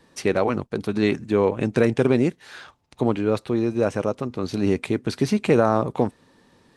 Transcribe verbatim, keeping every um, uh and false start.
si era bueno. Entonces le- yo entré a intervenir, como yo ya estoy desde hace rato, entonces le dije que pues que sí, que era